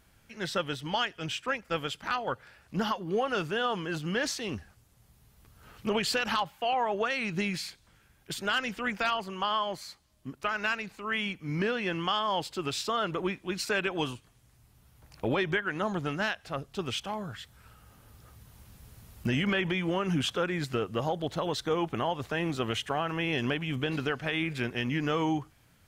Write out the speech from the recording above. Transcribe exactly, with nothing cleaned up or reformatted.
greatness of his might and strength of his power. Not one of them is missing. And we said how far away these, it's ninety-three thousand miles, ninety-three million miles to the sun, but we, we said it was a way bigger number than that to, to the stars. Now, you may be one who studies the, the Hubble telescope and all the things of astronomy, and maybe you've been to their page and, and you know